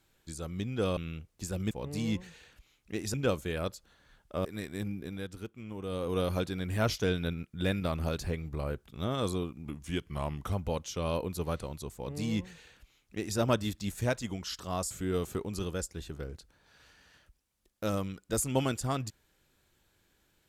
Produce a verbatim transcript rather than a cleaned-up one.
dieser Minder, dieser Minder, mhm. die Minderwert äh, in, in, in der dritten oder, oder halt in den herstellenden Ländern halt hängen bleibt. Ne? Also Vietnam, Kambodscha und so weiter und so fort. Mhm. Die, ich sag mal, die, die Fertigungsstraße für, für unsere westliche Welt. Ähm, das sind momentan die